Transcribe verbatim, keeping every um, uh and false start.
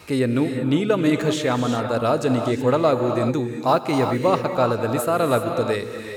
ಆಕೆಯನ್ನು ನೀಲಮೇಘಶ್ಯಾಮನಾದ ರಾಜನಿಗೆ ಕೊಡಲಾಗುವುದೆಂದು ಆಕೆಯ ವಿವಾಹ ಕಾಲದಲ್ಲಿ ಸಾರಲಾಗುತ್ತದೆ.